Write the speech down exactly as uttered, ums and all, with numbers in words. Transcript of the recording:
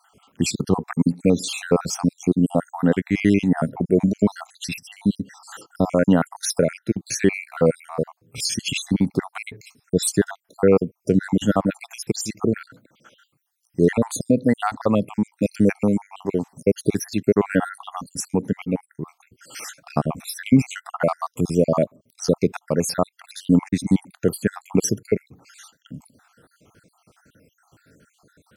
když se toho promítneš samozřejmě nějakou energii, nějakou bombu, nějakou čištění, nějakou ztrátu při čištění truby, prostě to je možná nějaký čtyřicet korun. Je jenom samotný náklad na tom, na tom jednou nebo čtyřicet korun náklad na tom samotný jednou korun. A myslím, že prodávat to za, za padesát pět, prostě nemůžeš mít prostě na tom deset korun.